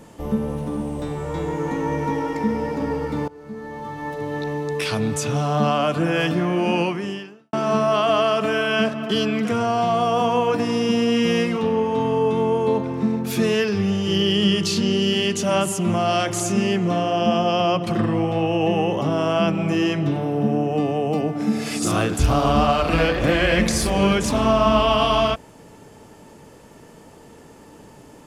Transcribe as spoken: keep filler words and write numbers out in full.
Cantare jubilare in gaudio felicitas maxima pro animo saltare exultare